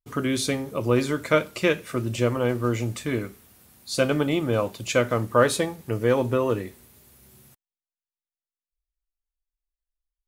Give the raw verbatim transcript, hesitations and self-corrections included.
producing a laser cut kit for the Gemini version two. Send them an email to check on pricing and availability.